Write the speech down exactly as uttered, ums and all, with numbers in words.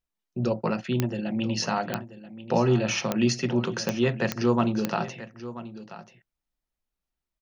Dopo la fine della minisaga, Polly lasciò l'Istituto Xavier per giovani dotati.